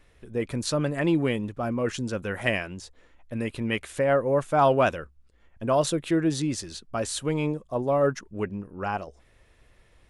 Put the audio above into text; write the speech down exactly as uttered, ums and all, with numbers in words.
They can summon any wind by motions of their hands, and they can make fair or foul weather, and also cure diseases by swinging a large wooden rattle.